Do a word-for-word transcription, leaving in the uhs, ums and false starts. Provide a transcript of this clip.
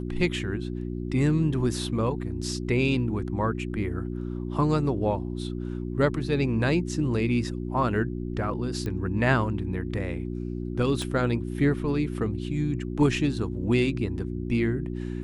Pictures, dimmed with smoke and stained with March beer, hung on the walls, representing knights and ladies honored, doubtless, and renowned in their day, those frowning fearfully from huge bushes of wig and of beard,